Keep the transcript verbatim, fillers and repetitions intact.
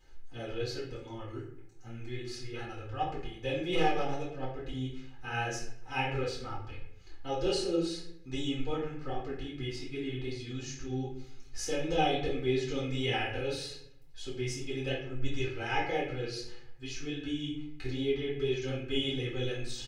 uh, reset the model, and we'll see another property. Then we have another property as address mapping. Now this is the important property. Basically it is used to send the item based on the address. So basically that will be the rack address, which will be created based on bay level and